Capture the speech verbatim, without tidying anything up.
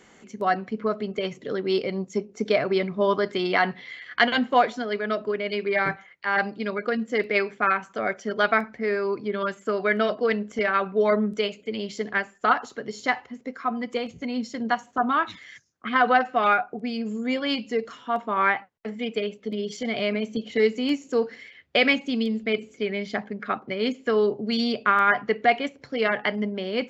one. People have been desperately waiting to, to get away on holiday, and and unfortunately we're not going anywhere. Um, you know, we're going to Belfast or to Liverpool, you know, so we're not going to a warm destination as such, but the ship has become the destination this summer. However, we really do cover every destination at M S C Cruises. So M S C means Mediterranean Shipping Company. So we are the biggest player in the Med